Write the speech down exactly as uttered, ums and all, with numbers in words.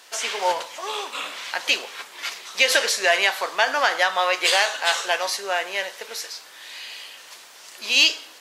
Así como oh, antiguo. Y eso que ciudadanía formal nomás, ya vamos a llegar a la no ciudadanía en este proceso. Y